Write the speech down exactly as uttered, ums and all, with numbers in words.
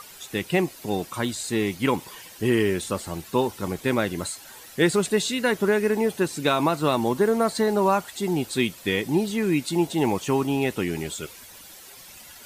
そして憲法改正議論、えー、須田さんと深めてまいります。えー、そしてしちじ台取り上げるニュースですが、まずはモデルナ製のワクチンについてにじゅういちにちにも承認へというニュース。